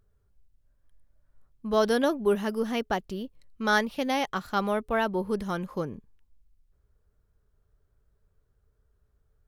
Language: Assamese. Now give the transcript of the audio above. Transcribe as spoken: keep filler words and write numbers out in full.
বদনক বুঢ়াগোহাঁই পাতি মান সেনাই আসামৰ পৰা বহু ধন সোণ